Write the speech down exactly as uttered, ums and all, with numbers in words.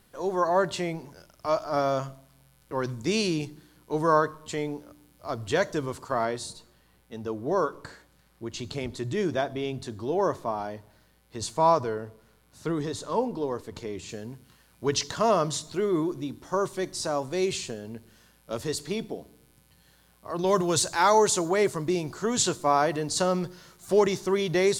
overarching, uh, uh, or the overarching objective of Christ in the work which He came to do, that being to glorify His Father through His own glorification, which comes through the perfect salvation of His people. Our Lord was hours away from being crucified, and some forty-three days